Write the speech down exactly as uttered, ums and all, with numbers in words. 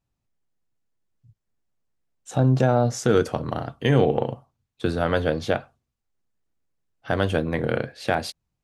参加社团嘛，因为我就是还蛮喜欢下，还蛮喜欢那个下棋。